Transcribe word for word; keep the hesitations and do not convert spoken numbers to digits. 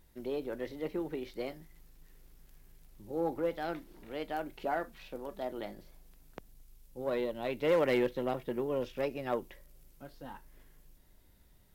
Indeed, oh, there's a few fish then. Oh, great out, great out carps about that length. Oh, I, I tell you what I used to love to do was striking out. What's that?